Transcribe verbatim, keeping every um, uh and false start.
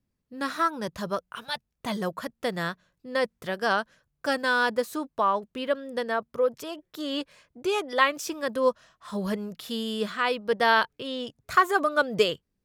ꯅꯍꯥꯛꯅ ꯊꯕꯛ ꯑꯃꯠꯇ ꯂꯧꯈꯠꯇꯅ ꯅꯠꯇ꯭ꯔꯒ ꯀꯅꯥꯗꯁꯨ ꯄꯥꯎ ꯄꯤꯔꯝꯗꯅ ꯄ꯭ꯔꯣꯖꯦꯛꯀꯤ ꯗꯦꯗꯂꯥꯏꯟꯁꯤꯡ ꯑꯗꯨ ꯍꯧꯍꯟꯈꯤ ꯍꯥꯏꯕꯗ ꯑꯩ ꯊꯥꯖꯕ ꯉꯝꯗꯦ꯫